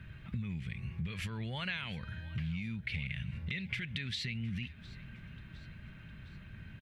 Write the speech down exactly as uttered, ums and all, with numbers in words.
moving, but for one hour, you can. Introducing the